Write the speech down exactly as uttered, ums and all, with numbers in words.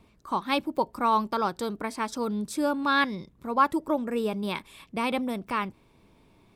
ขอให้ผู้ปกครองตลอดจนประชาชนเชื่อมั่นเพราะว่าทุกโรงเรียนเนี่ยได้ดำเนินการ